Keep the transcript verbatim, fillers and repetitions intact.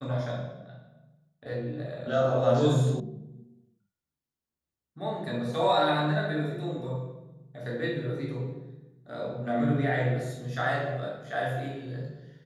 عشان ال- لا هو عشان الرز. التوم. ممكن، بس هو انا عندنا بيبقى فيه توم برضه، يعني في البيت بيبقى فيه توم، آه، وبنعمله بيه عادي، بس مش عارف بقى، مش عارف ايه